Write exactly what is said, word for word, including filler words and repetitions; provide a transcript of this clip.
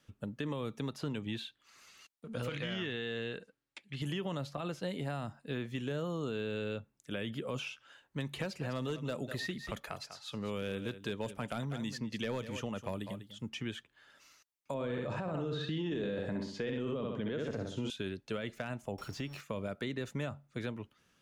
Men det må, det må tiden jo vise. Hvad, lige, øh, vi kan lige runde Astralis af her. Øh, vi lavede, øh, eller ikke os, men Kastle, han var med i den der O K C-podcast, som jo er lidt øh, vores pendant, men i sådan, de lavere divisioner i Powerligaen, sådan typisk. Og, øh, og her var noget at sige, øh, han sagde noget om Blim F, at han synes, øh, det var ikke fair, han får kritik for at være B D F mere, for eksempel.